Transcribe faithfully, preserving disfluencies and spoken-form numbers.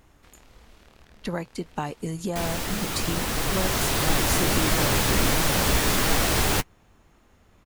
Directed by Ilya Motyf,